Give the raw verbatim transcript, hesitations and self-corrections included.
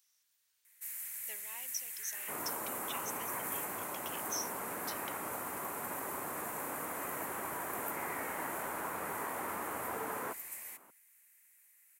The rides are designed to do just as the name indicates, to do.